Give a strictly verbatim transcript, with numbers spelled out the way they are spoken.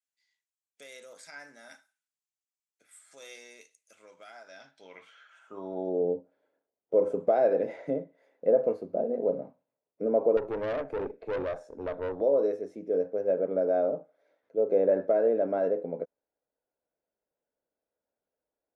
pero Hannah fue robada por su, por su padre. ¿Era por su padre? Bueno, no me acuerdo quién era, que, que las, la robó de ese sitio después de haberla dado. Creo que era el padre y la madre, como que